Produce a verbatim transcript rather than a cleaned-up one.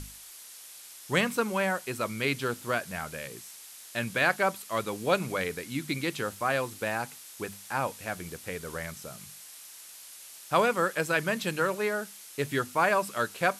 Ransomware is a major threat nowadays, and backups are the one way that you can get your files back without having to pay the ransom. However, as I mentioned earlier, if your files are kept